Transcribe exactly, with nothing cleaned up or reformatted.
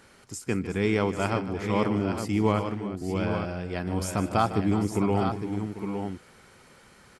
اسكندرية ودهب وشرم وسيوة ويعني واستمتعت بيهم كلهم.